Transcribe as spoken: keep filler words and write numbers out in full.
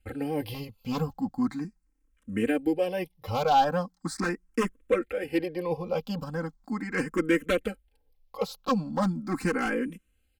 अघि मेरो कुकुरले मेरा बुबालाई घर आएर उसलाई एकपल्ट हेरिदिनु होला कि भनेर कुरिरहेको देख्दा त कस्तो मन दुखेर आयो नि।